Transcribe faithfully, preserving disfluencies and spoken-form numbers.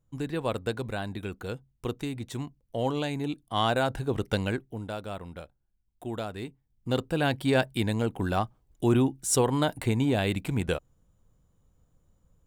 സൗന്ദര്യവർദ്ധക ബ്രാൻഡുകൾക്ക് പ്രത്യേകിച്ചും ഓൺലൈനിൽ ആരാധകവൃത്തങ്ങൾ ഉണ്ടാകാറുണ്ട്, കൂടാതെ നിർത്തലാക്കിയ ഇനങ്ങൾക്കുള്ള ഒരു സ്വർണ്ണ ഖനിയായിരിക്കും ഇത്.